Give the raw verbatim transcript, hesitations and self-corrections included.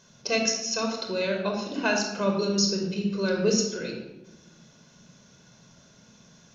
Text software often has problems when people are whispering.